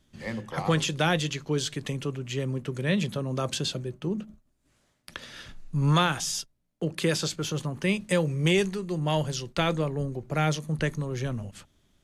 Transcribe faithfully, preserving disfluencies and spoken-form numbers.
É, claro. A quantidade de coisas que tem todo dia é muito grande, então não dá para você saber tudo. Mas o que essas pessoas não têm é o medo do mau resultado a longo prazo com tecnologia nova.